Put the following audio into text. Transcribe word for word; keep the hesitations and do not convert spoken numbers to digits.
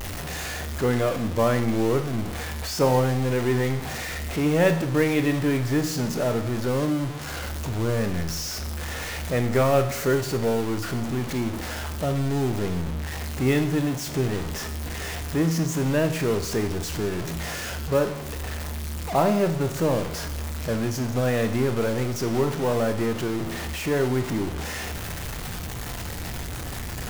going out and buying wood and sawing and everything. He had to bring it into existence out of his own awareness. And God, first of all, was completely unmoving, the infinite spirit. This is the natural state of spirit. But I have the thought, and this is my idea, but I think it's a worthwhile idea to share with you.